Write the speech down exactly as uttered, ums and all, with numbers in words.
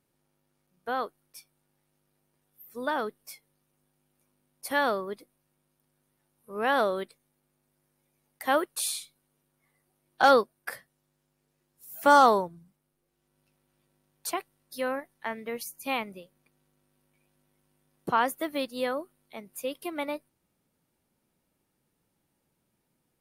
boat, float, toad, road, coach, oak, foam. Check your understanding. Pause the video and take a minute